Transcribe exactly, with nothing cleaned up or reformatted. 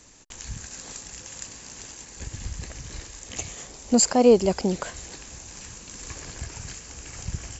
ну скорей для книг